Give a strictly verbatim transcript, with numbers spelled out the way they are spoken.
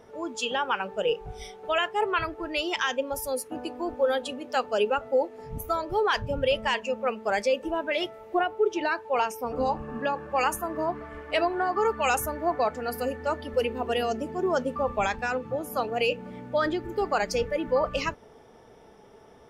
और जिला मानकरे कलाकार मानकु नहीं आदिम संस्कृति को पुनर्जीवित करने को संघ माध्यम रे कार्यक्रम करा जायतिबा बेले कोरापुट जिला कला संघ ब्लॉक कला संघ एवं नगर कला संघ गठन सहित किपरि भाबरे अधिकरु अधिक कलाकार को संघ रे पंजीकृत करा जाय परिबो एहा